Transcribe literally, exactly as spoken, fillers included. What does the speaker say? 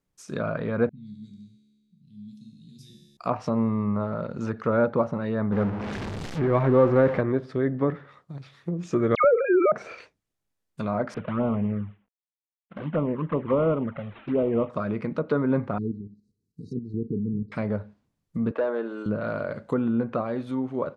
بس يا يا ريت. احسن آه، ذكريات واحسن ايام بجد. الواحد وهو صغير كان نفسه يكبر بس دلوقتي العكس تماما يعني. انت من انت صغير ما كانش في اي ضغط عليك، انت بتعمل اللي انت عايزه، محدش بيطلب منك حاجه، بتعمل آه، كل اللي انت عايزه في وقت